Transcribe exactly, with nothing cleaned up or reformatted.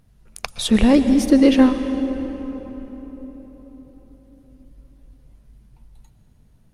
Cela existe déjà.